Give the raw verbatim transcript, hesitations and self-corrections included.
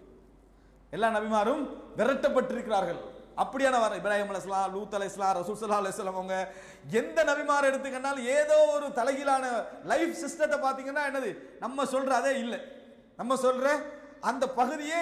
எல்லா நபிமாரும் விரட்டப்பட்டிருக்கிறார்கள். அப்படியான வர இப்ராஹிம் அலைஹிஸ்ஸலாம், லூத் அலைஹிஸ்ஸலாம், ரசூல் ஸல்லல்லாஹு அலைஹி வஸல்லம் அவங்க எந்த நபிமாரை எடுத்துக்கனாலும் ஏதோ ஒரு தலைகீழான லைஃப் சிஸ்டத்தை பார்த்தீங்கன்னா என்னது நம்ம சொல்ற அதே இல்லை, நம்ம சொல்ற அந்த பகுதியே